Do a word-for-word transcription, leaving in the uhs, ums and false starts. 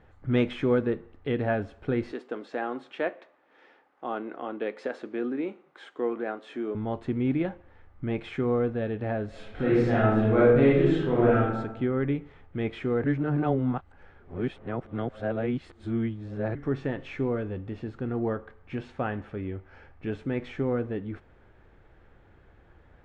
Make sure that it has Play System sounds checked on, on the accessibility. Scroll down to multimedia. Make sure that it has Play Sounds and Web Pages. Scroll down to security. Make sure there's no no one percent sure that this is going to work just fine for you. Just make sure that you